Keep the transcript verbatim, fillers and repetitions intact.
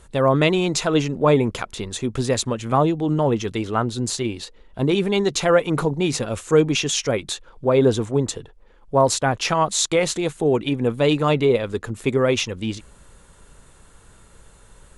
There are many intelligent whaling captains who possess much valuable knowledge of these lands and seas, and even in the terra incognita of Frobisher Straits, whalers have wintered, whilst our charts scarcely afford even a vague idea of the configuration of these